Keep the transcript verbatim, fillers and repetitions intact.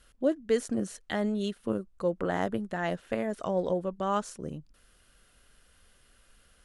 What business an ye for go blabbing thy affairs all over Bosley?